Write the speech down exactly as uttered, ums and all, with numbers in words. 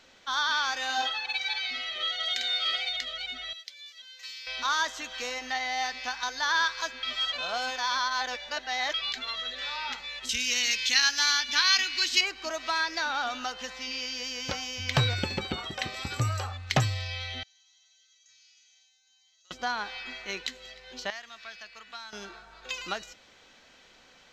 आश के नए थ अल्लाह अड़ाड़ कबे छिए ख्याला धार खुशी कुर्बान मखसी एक शहर में पढ़ता कुर्बान मखसी